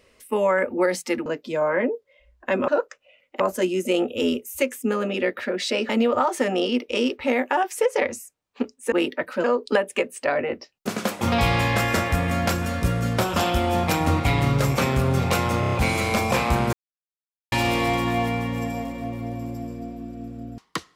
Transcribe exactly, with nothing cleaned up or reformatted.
For worsted wick yarn, I'm a hook. I'm also using a six millimeter crochet, and you will also need a pair of scissors. So wait, acrylic, let's get started.